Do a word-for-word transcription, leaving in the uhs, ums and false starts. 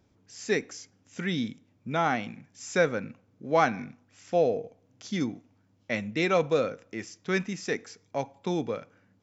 six three nine seven one four Q and date of birth is twenty six October